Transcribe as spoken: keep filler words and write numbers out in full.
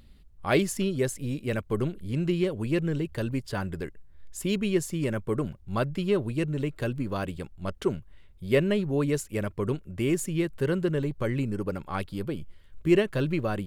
ICSE எனப்படும் இந்திய உயர்நிலைக் கல்விச் சான்றிதழ், சிபிஎஸ்இ எனப்படும் மத்திய உயர்நிலைக் கல்வி வாரியம் மற்றும் என்ஐஓஎஸ் எனப்படும் தேசிய திறந்தநிலைப் பள்ளி நிறுவனம் ஆகியவை பிற கல்வி வாரியங்கள்.